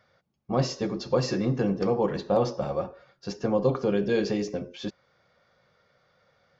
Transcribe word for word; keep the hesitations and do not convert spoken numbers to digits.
Mass tegutseb asjade internetilaboris päevast päeva, sest tema doktoritöö seisneb süsteemi